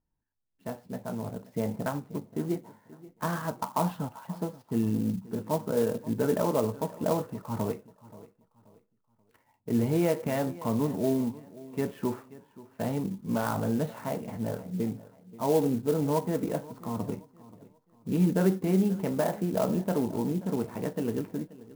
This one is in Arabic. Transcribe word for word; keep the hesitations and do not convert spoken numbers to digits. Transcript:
مش عارف سمعت عنه ولا لأ، بس يعني كان عامل فروض فيزياء، قعد عشر حصص في الفصل في الباب الأول ولا الفصل الأول في الكهربائي، اللي هي كان قانون أوم كيرشوف، فاهم؟ ما عملناش حاجة احنا بن... هو بالنسبة له ان هو كده بيأسس كهربائي. جه الباب التاني كان بقى فيه الأميتر والأوميتر والحاجات اللي غلطة دي